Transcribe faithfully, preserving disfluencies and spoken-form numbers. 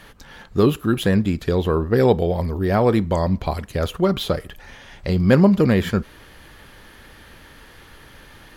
Those groups and details are available on the Reality Bomb podcast website. A minimum donation of